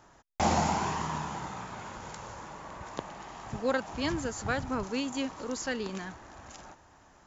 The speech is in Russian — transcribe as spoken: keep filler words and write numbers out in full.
город пенза, свадьба выйди русалина.